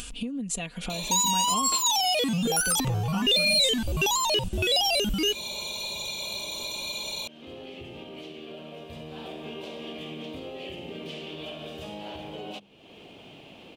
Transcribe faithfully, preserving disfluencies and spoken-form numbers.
Human sacrifices might also be up as burnt offerings.